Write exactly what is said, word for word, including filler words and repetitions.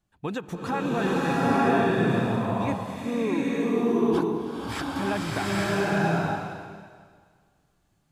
먼저 북한 관련돼서 이게 그 확, 확 달라진다.